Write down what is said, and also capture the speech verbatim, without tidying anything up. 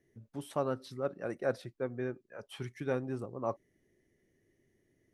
Bu sanatçılar yani gerçekten benim ya, türkü dendiği zaman